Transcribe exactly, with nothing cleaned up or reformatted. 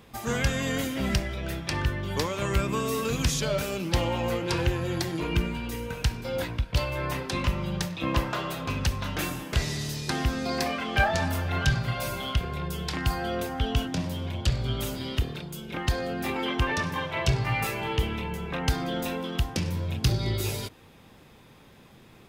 Free for the revolution morning.